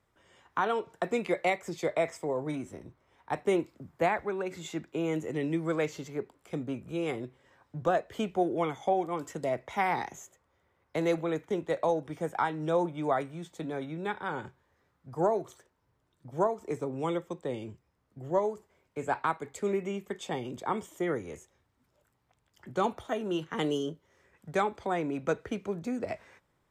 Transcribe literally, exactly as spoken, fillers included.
I don't, I think your ex is your ex for a reason. I think that relationship ends and a new relationship can begin, but people want to hold on to that past. And they want to think that, oh, because I know you, I used to know you. Nuh-uh. Growth. Growth is a wonderful thing. Growth is an opportunity for change. I'm serious. Don't play me, honey. Don't play me. But people do that.